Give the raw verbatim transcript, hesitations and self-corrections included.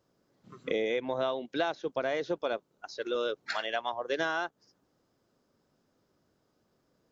Eh, hemos dado un plazo para eso, para hacerlo de manera más ordenada.